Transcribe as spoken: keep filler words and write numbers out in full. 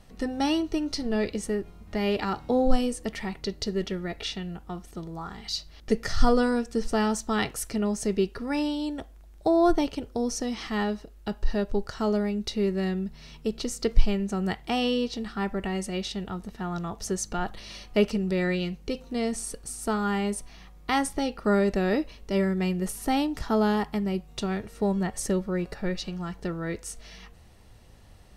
The main thing to note is that they are always attracted to the direction of the light. The color of the flower spikes can also be green, or they can also have a purple coloring to them. It just depends on the age and hybridization of the Phalaenopsis, but they can vary in thickness, size. As they grow though, they remain the same color and they don't form that silvery coating like the roots.